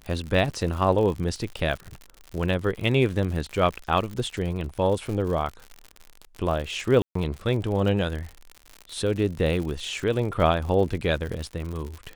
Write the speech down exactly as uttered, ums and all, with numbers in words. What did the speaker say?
as bats in hollow of mystic cavern. Whenever any of them has dropped out of the string and falls from the rock, fly shrilling and cling to one another. So did they with shrilling cry hold together as they moved.